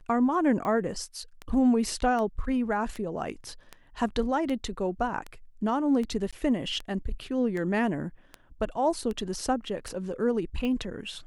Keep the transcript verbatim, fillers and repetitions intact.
Our modern artists, whom we style pre-Raphaelites, have delighted to go back, not only to the finish and peculiar manner, but also to the subjects of the early painters.